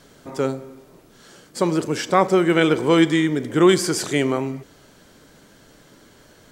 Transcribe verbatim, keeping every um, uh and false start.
So haben sich mit Statel gewöhnlich Woidi mit größten Schemen.